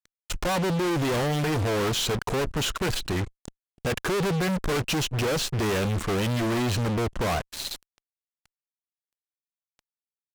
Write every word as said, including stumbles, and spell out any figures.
probably the only horse at Corpus Christi that could have been purchased just then for any reasonable price.